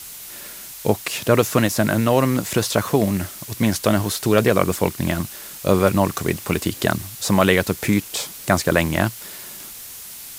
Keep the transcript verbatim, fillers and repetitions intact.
Och det har då funnits en enorm frustration, åtminstone hos stora delar av befolkningen, över nollcovid-politiken som har legat och pyrt ganska länge.